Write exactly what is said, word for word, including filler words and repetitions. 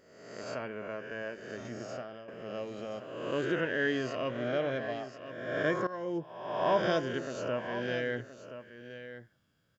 excited about that. You can sign up for those uh, those different areas of metal hip hop. They throw all kinds of different stuff in there.